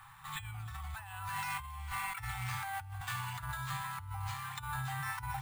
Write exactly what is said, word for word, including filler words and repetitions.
to the belly.